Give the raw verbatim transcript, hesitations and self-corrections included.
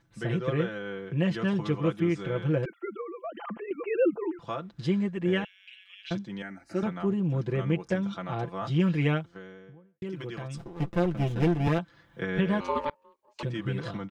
בגדול, National Geographic Traveler ᱡᱮᱜᱮᱫ ᱨᱮᱭᱟᱜ ᱥᱚᱨᱚᱜᱽᱯᱩᱨᱤ ᱢᱩᱫᱽᱨᱮ ᱢᱤᱫᱴᱟᱝ ᱟᱨ ᱡᱤᱭᱚᱱ ᱨᱮᱭᱟᱜ ᱜᱮᱞ ᱜᱚᱴᱟᱝ ᱮᱠᱟᱞ ᱜᱮ ᱧᱮᱞ ᱨᱮᱭᱟᱜ ᱯᱷᱮᱰᱟᱛ